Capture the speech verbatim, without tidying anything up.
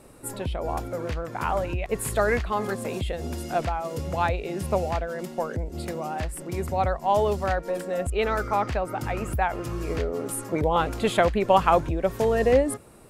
to show off the river valley. It started conversations about why is the water important to us. We use water all over our business, in our cocktails, the ice that we use. We want to show people how beautiful it is.